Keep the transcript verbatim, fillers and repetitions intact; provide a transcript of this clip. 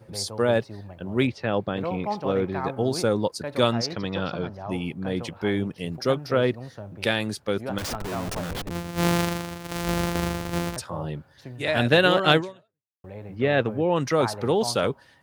spread and retail banking exploded. Also, lots of guns coming out of the major boom in drug trade, gangs, both domestic and international. Time. Yeah, and then I, I, yeah, the war on drugs, but also